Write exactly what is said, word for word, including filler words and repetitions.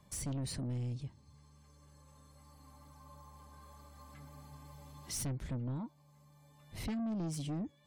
c'est le sommeil. Simplement, fermez les yeux